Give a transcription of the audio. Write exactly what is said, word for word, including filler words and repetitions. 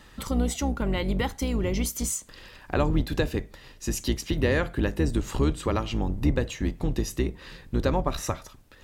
D'autres notions comme la liberté ou la justice. Alors oui, tout à fait. C'est ce qui explique d'ailleurs que la thèse de Freud soit largement débattue et contestée, notamment par Sartre.